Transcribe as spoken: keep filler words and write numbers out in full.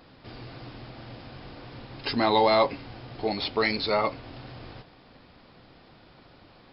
tremolo out, pulling the springs out.